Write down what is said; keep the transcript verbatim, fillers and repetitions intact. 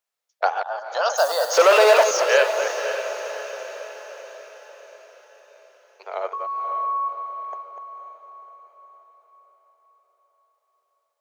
Ah, yo no sabía. ¿Solo leía las siete? Nada.